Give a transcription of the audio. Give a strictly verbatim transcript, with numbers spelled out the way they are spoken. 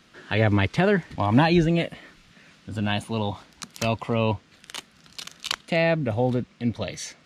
I have my tether. While I'm not using it, there's a nice little Velcro tab to hold it in place.